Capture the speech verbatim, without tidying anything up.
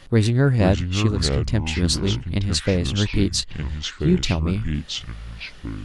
Raising her head, Raising she her looks head, contemptuously in his face and repeats, "You tell me."